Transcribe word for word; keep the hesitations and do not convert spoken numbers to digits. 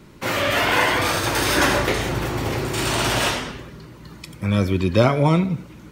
And as we did that one,